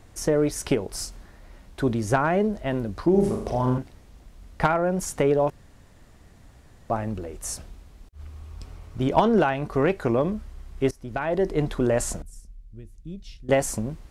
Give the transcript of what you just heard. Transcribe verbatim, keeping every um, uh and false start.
necessary skills to design and improve upon current state of turbine blades. The online curriculum is divided into lessons, with each lesson